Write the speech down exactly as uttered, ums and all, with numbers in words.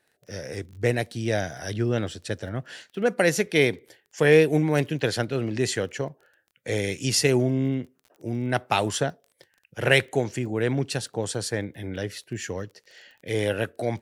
eh, ven aquí, a, ayúdanos, etcétera, ¿no? Entonces me parece que fue un momento interesante dos mil dieciocho. Eh, hice un, una pausa, reconfiguré muchas cosas en, en Life is Too Short, eh, recom